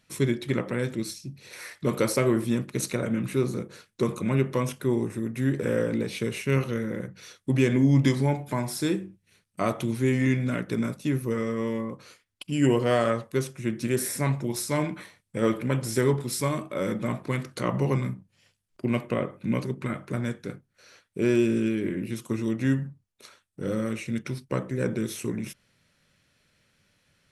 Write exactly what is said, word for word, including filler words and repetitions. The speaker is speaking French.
faut détruire la planète aussi. Donc, euh, ça revient presque à la même chose. Donc, moi, je pense qu'aujourd'hui, euh, les chercheurs, euh, ou bien nous devons penser à trouver une alternative euh, qui aura presque, je dirais, cent pour cent, euh, autrement zéro pour cent euh, d'empreinte carbone pour notre, pla- pour notre pla- planète. Et jusqu'à aujourd'hui, euh, je ne trouve pas qu'il y a des solutions.